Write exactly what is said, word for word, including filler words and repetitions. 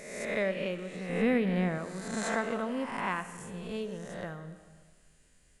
It was very narrow, constructed only of cast and paving stones.